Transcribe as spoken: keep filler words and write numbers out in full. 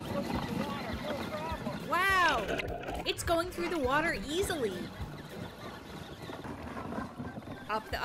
Wow! It's going through the water easily. Up the